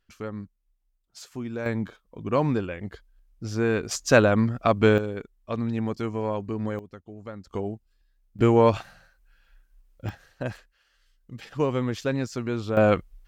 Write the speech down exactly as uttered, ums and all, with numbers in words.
czułem swój lęk, ogromny lęk z, z celem, aby on mnie motywował, był moją taką wędką. Było, było wymyślenie sobie, że